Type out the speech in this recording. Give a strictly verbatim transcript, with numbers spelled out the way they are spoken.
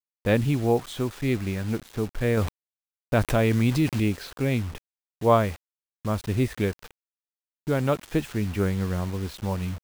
Then he walked so feebly and looked so pale, that I immediately exclaimed, "Why, Master Heathcliff, you are not fit for enjoying a ramble this morning.